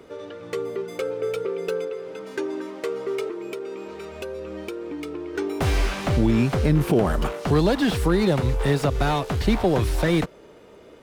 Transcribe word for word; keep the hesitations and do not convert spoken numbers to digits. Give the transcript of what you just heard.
We inform. Religious freedom is about people of faith